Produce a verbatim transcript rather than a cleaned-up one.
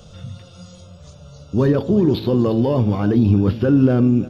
ويقول صلى الله عليه وسلم: